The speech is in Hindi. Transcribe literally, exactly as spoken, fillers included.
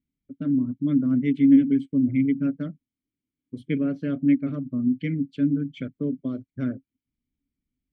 मतलब महात्मा गांधी जी ने तो इसको नहीं लिखा था। उसके बाद से आपने कहा बंकिम चंद्र चट्टोपाध्याय।